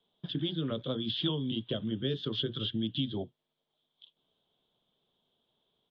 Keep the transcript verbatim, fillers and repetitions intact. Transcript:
ha recibido una tradición y que a mi vez os he transmitido.